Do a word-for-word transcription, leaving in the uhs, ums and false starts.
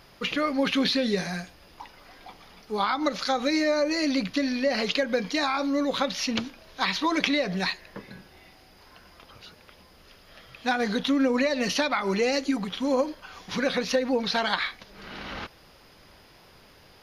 مش وصية. وعمرت قضية اللي قتل الكلبة نتاعها عملوا له خمس سنين، احسبوا له كلاب. نحن نحن قتلوا لنا اولادنا سبع اولاد وقتلوهم وفي الاخر سايبوهم صراحة.